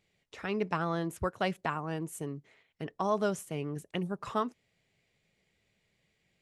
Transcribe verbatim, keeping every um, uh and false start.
trying to balance work-life balance and and all those things. And her confidence